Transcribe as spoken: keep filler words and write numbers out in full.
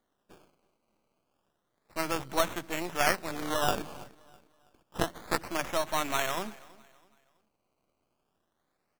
One of those blessed things, right, when uh, I fix myself on my own.